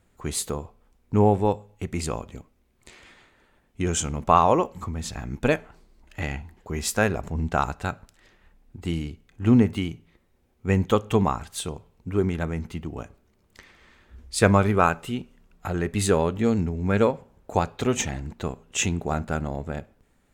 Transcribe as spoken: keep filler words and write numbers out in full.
questo nuovo episodio. Io sono Paolo, come sempre, e questa è la puntata di lunedì ventotto marzo duemilaventidue. Siamo arrivati all'episodio numero quattrocentocinquantanove.